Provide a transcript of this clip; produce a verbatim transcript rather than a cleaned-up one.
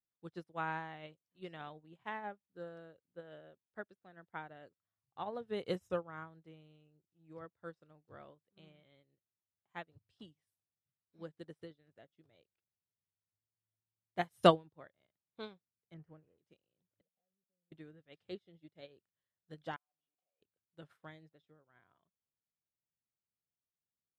which is why, you know, we have the the Purpose Planner products. All of it is surrounding your personal growth mm-hmm. and having peace with the decisions that you make. That's so important hmm. in twenty eighteen. You do the vacations you take, the jobs you take, the friends that you're around.